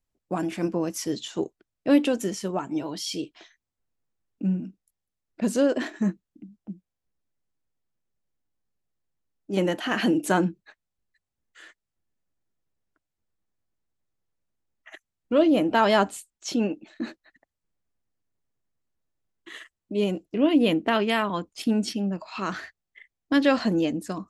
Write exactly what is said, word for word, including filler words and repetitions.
完全不会吃醋，因为就只是玩游戏。嗯，可是演的太很真。如果演到要亲演，如果演到要亲亲的话，那就很严重。